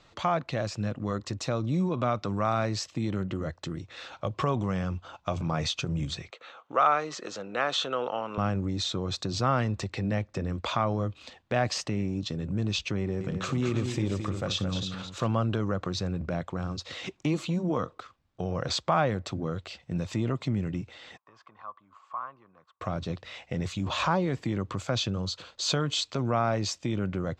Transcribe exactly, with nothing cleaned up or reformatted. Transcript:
podcast network to tell you about the Rise Theater Directory, a program of Maestro Music. Rise is a national online resource designed to connect and empower backstage and administrative and creative theater professionals from underrepresented backgrounds. If you work or aspire to work in the theater community, this can help you find your next project. And if you hire theater professionals, search the Rise Theater Directory